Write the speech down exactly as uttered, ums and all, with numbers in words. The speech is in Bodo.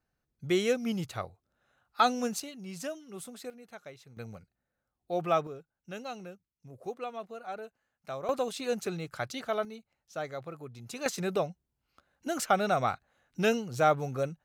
बेयो मिनिथाव! आं मोनसे निजोम नसुंसेनि थाखाय सोंदोंमोन, अब्लाबो नों आंनो मुखुब लामाफोर आरो दावराव-दावसि ओनसोलनि खाथि-खालानि जायगाफोरखौ दिन्थिगासिनो दं। नों सानो नामा नों जा बुंगोन